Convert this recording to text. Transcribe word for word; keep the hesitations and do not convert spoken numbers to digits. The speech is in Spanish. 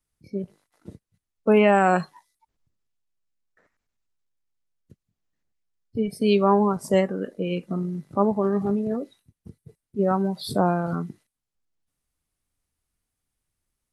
Sí. Voy a, sí, sí, vamos a hacer, eh, con, vamos con unos amigos y vamos a